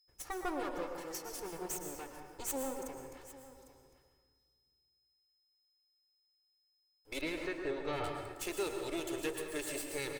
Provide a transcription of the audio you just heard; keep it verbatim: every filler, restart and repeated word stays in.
성공 여부 바로 소식내고 있습니다. 이승용 기자입니다. 미래에셋 대우가 취득 무료 전자투표 시스템